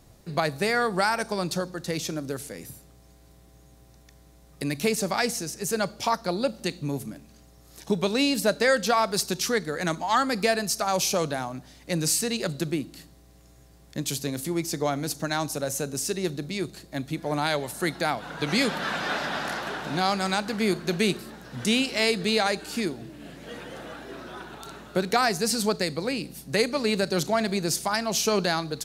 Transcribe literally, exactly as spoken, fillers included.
by their radical interpretation of their faith. In the case of ISIS, it's an apocalyptic movement who believes that their job is to trigger an Armageddon-style showdown in the city of Dubuque. Interesting, a few weeks ago I mispronounced it. I said the city of Dubuque, and people in Iowa freaked out. Dubuque. No, no, not Dubuque, Dubuque. D A B I Q. But guys, this is what they believe. They believe that there's going to be this final showdown between